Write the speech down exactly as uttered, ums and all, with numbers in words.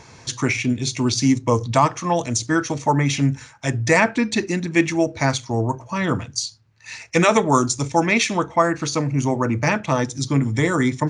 Christian is to receive both doctrinal and spiritual formation adapted to individual pastoral requirements. In other words, the formation required for someone who's already baptized is going to vary from